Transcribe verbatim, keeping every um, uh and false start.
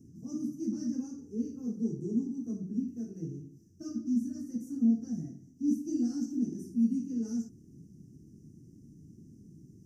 और उसके बाद जब आप एक और दो दोनों को कंप्लीट कर लेंगे तब तीसरा सेक्शन होता है कि इसके लास्ट में स्पीडी के लास्ट